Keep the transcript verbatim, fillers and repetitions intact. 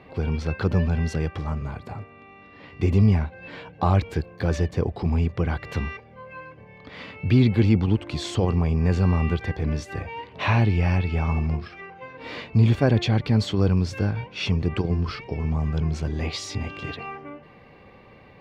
çocuklarımıza, kadınlarımıza yapılanlardan. Dedim ya, artık gazete okumayı bıraktım. Bir gri bulut ki sormayın ne zamandır tepemizde. Her yer yağmur. Nilüfer açarken sularımızda, şimdi dolmuş ormanlarımıza leş sinekleri.